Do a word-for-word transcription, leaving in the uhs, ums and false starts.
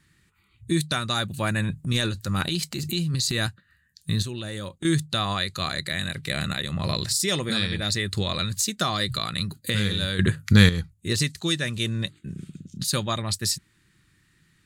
yhtään taipuvainen miellyttämään ihmisiä, niin sulle ei ole yhtään aikaa eikä energiaa enää Jumalalle. Sieluvihollinen niin. pitää siitä huolen, että sitä aikaa niin kuin ei niin. löydy. Niin. Ja sitten kuitenkin se on varmasti